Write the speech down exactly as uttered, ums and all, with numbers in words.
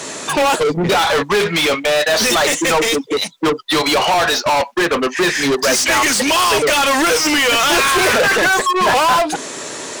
So you got arrhythmia, man. That's like, you know, your, your, your, your heart is off rhythm. Arrhythmia right now. This nigga's mom got arrhythmia.